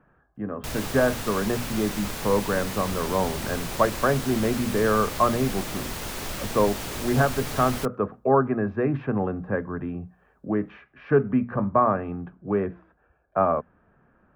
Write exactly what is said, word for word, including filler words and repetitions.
you know, suggest or initiate these programs on their own. And quite frankly, maybe they're unable to. So we have this concept of organizational integrity, which should be combined with uh,